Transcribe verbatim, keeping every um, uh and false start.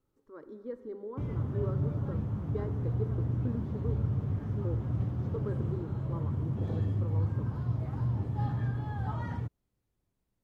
И если можно, уложиться в пять каких-то ключевых слов, чтобы это были слова, не просто про волосок.